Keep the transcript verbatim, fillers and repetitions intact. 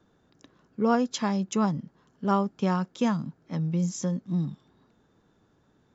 Loy Chye Chuan Low Thia Khiang and Vincent Ng